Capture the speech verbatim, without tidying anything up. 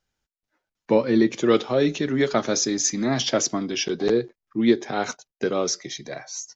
با الکترودهایی که روی قفسه سینه‌اش چسبانده شده روی تخت دراز کشیده است.